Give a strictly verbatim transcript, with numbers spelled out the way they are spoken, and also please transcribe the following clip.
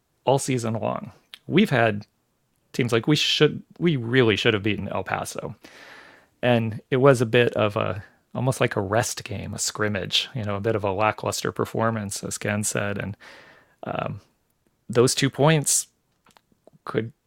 all season long. We've had teams like we should, we really should have beaten El Paso. And it was a bit of a, almost like a rest game, a scrimmage, you know, a bit of a lackluster performance, as Ken said. And um, those two points could